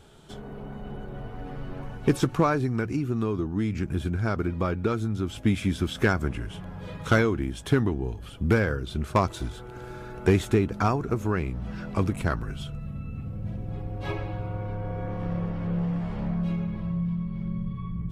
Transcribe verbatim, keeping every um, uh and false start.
It's surprising that even though the region is inhabited by dozens of species of scavengers, coyotes, timber wolves, bears, and foxes, they stayed out of range of the cameras.